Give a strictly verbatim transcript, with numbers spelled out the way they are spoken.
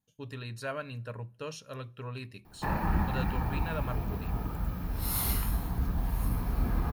utilitzaven interruptors electrolítics o de turbina de mercuri.